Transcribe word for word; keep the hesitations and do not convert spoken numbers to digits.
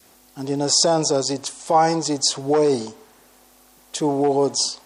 And in a sense, as it finds its way towards